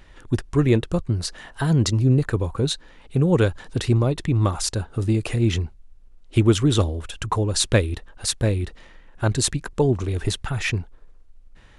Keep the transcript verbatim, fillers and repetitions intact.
with brilliant buttons and new knickerbockers, in order that he might be master of the occasion. He was resolved to call a spade a spade, and to speak boldly of his passion.